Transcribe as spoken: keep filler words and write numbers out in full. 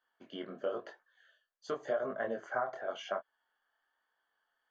gegeben wird, sofern eine Vaterschaft